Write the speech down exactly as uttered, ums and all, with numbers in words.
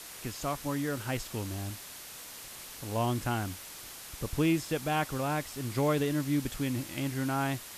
his sophomore year in high school, man. A long time. But please sit back, relax, enjoy the interview between Andrew and I.